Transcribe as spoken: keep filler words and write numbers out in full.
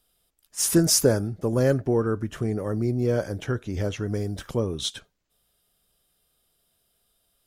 Since then, the land border between Armenia and Turkey has remained closed.